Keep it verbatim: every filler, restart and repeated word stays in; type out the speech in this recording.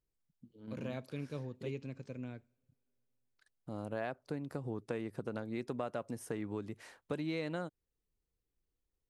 और हम्म। रैप तो इनका होता ही ए- इतना खतरनाक। हाँ, रैप तो इनका होता ही है खतरनाक, ये तो बात आपने सही बोली। पर ये है ना,